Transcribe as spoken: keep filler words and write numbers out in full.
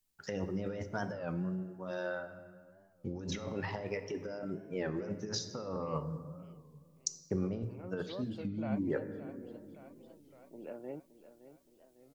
زي أغنية بقى اسمها دايمون و وترابل حاجة كده، يعني بجد يا اسطى كمية لا بس هو في بشكل عام في الأغاني